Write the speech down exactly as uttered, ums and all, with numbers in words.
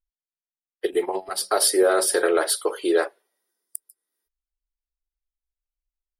El limón más ácida será la escogida.